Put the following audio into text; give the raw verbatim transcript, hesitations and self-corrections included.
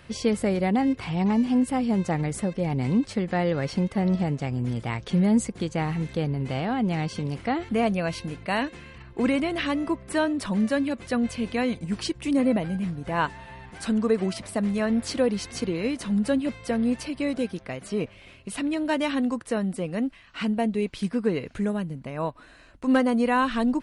디씨에서 일하는 다양한 행사 현장을 소개하는 출발 워싱턴 현장입니다. 김현숙 기자 함께했는데요. 안녕하십니까? 네, 안녕하십니까? 올해는 한국전 정전협정 체결 육십 주년을 맞는 해입니다. 천구백오십삼 년 칠월 이십칠일 정전협정이 체결되기까지 삼 년간의 한국전쟁은 한반도의 비극을 불러왔는데요. 뿐만 아니라 한국